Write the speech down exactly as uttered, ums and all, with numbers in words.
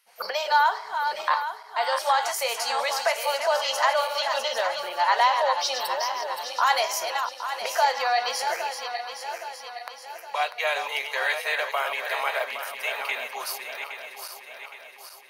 Blinga, I, I just want to say to you, respectfully, police, I don't think you deserve Blinga, and I hope she loses, honestly, because you're a disgrace. Bad girl, Nick, the rest of the band is the mother be thinking pussy.